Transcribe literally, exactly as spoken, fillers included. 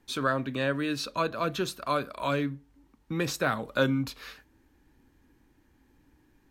surrounding areas. I, I just, I, I missed out. And